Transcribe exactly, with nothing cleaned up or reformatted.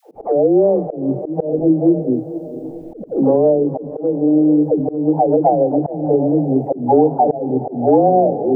اللي هو يكتبوا حاجات على مثلا الفيسبوك، يحبوها، يحبوها